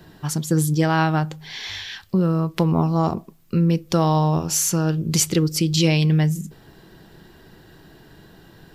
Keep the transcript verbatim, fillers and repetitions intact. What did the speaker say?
Mohla jsem se vzdělávat. Pomohlo mi to s distribucí Jane mezi